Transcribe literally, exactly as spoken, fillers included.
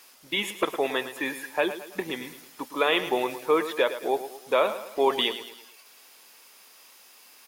These performances helped him to climb on third step of the podium.